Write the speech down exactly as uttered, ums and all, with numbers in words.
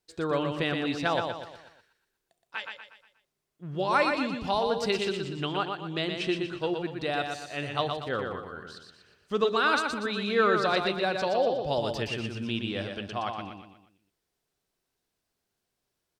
their own family's health. I, why do politicians not mention COVID deaths and healthcare workers? For the last three years, I think that's all politicians and media have been talking about.